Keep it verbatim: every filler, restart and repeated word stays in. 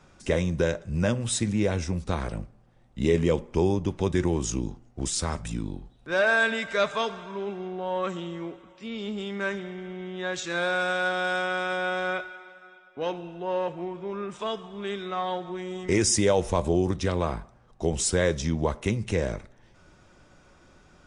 que ainda não se lhe ajuntaram, e Ele é o Todo-Poderoso, o Sábio. ذلك فضل الله يؤتيه من يشاء والله ذو الفضل العظيم. Esse é o favor de Alá, concede-o a quem quer,